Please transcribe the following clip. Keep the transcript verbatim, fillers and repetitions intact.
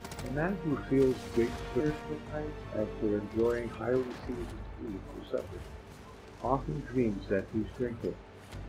A man who feels great spiritual height after enjoying highly seasoned food for supper often dreams that he's drinking,